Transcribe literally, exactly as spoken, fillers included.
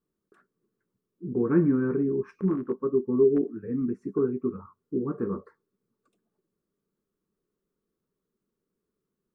Goraño herri hustuan topatuko dugu lehenbiziko egitura, uhate bat.